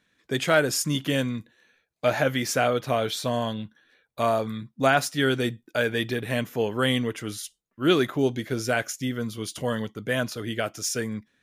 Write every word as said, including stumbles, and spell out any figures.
they try to sneak in a heavy Sabotage song. Um, last year they uh, they did Handful of Rain, which was really cool because Zach Stevens was touring with the band, so he got to sing